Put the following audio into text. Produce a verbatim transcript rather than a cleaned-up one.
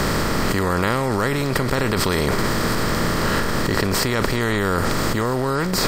You are now writing competitively. You can see up here your, your words,